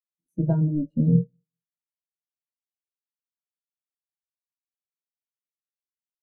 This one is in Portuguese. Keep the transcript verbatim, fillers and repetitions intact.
estudar muito, né?